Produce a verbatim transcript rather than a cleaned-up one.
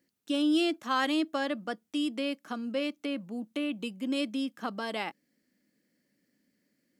केइयें थाह्‌रें पर बत्ती दे खंबे ते बूह्टे डिग्गने दी खबर ऐ।